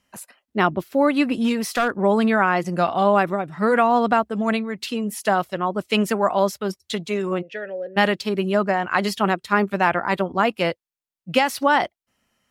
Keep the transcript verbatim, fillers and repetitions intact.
Now, before you you start rolling your eyes and go, oh, I've, I've heard all about the morning routine stuff and all the things that we're all supposed to do and journal and meditate and yoga, and I just don't have time for that or I don't like it. Guess what?